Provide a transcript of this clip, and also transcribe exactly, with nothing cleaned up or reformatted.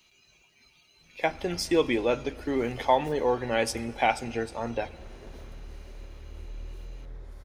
Captain Sealby led the crew in calmly organizing the passengers on deck.